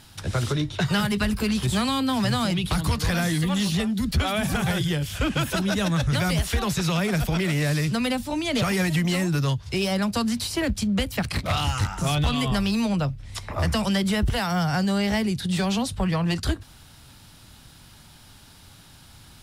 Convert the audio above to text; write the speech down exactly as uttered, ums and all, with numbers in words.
Elle n'est pas alcoolique? Non, elle n'est pas alcoolique. Non, non, non, mais non. Elle... Par contre, elle a une hygiène douteuse ah ouais. des oreilles. La fourmi bien. Il va bouffer dans ses oreilles, la fourmi, elle est allée. Non, mais la fourmi, elle est. Genre, il y avait du miel dedans. Et elle entendait, tu sais, la petite bête faire crac. Ah, oh, non. Est... non, mais immonde. Ah. Attends, on a dû appeler un, un O R L et tout d'urgence pour lui enlever le truc.